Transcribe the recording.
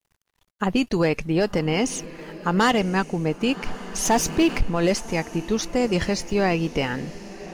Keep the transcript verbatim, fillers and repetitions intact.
Adituek diotenez, hamar emakumetik zazpik molestiak dituzte digestioa egitean.